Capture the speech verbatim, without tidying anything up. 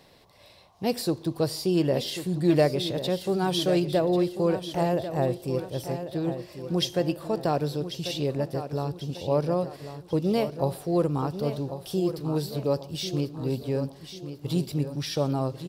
Megszoktuk a széles, függőleges ecsetvonásait, de olykor el-eltért ezektől, most pedig határozott kísérletet látunk arra, hogy ne a formát adó két mozdulat ismétlődjön ritmikusan a